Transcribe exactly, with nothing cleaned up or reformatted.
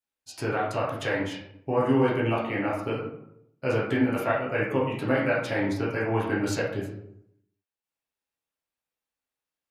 to that type of change? Or have you always been lucky enough that, as a dint of the fact that they've got you to make that change, that they've always been receptive?